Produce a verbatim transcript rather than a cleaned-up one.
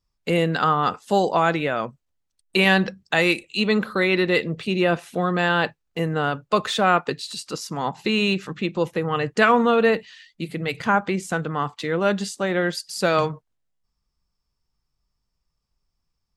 in uh, full audio. And I even created it in P D F format in the bookshop. It's just a small fee for people if they want to download it. You can make copies, send them off to your legislators. So